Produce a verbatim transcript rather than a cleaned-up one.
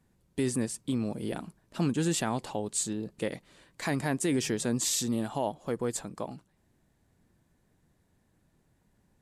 business 一模一样，他们就是想要投资给看看这个学生十年后会不会成功。